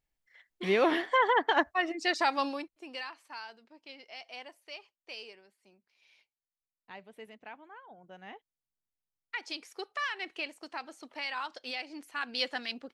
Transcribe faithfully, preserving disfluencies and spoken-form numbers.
viu? A gente achava muito engraçado, porque é- era certeiro, assim. Aí vocês entravam na onda, né? Ah, tinha que escutar, né? Porque ele escutava super alto. E a gente sabia também,